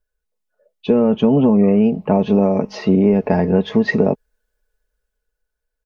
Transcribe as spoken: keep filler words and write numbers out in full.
这种种原因导致了企业改革初期的